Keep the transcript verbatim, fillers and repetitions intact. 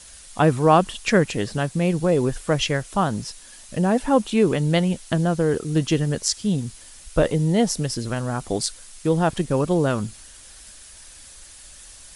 I've robbed churches, and I've made way with fresh air funds, and I've helped you in many another legitimate scheme, but in this, Missus Van Raffles, you'll have to go it alone.